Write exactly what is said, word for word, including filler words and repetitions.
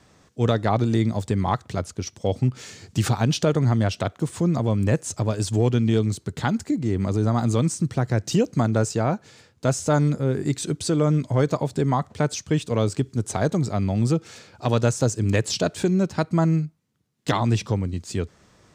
oder Gardelegen auf dem Marktplatz gesprochen. Die Veranstaltungen haben ja stattgefunden, aber im Netz, aber es wurde nirgends bekannt gegeben. Also ich sag mal, ansonsten plakatiert man das ja, dass dann äh, X Y heute auf dem Marktplatz spricht oder es gibt eine Zeitungsannonce, aber dass das im Netz stattfindet, hat man gar nicht kommuniziert.